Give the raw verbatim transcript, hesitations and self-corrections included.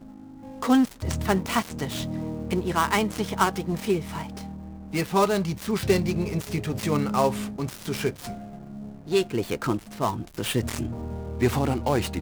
Kunst ist fantastisch in ihrer einzigartigen Vielfalt. Wir fordern die zuständigen Institutionen auf, uns zu schützen. Jegliche Kunstform zu schützen. Wir fordern euch, die